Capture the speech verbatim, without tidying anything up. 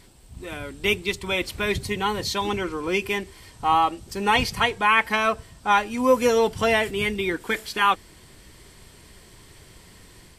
uh, dig just the way it's supposed to. None of the cylinders are leaking. Um, it's a nice tight backhoe. Uh, you will get a little play out at the end of your quick style.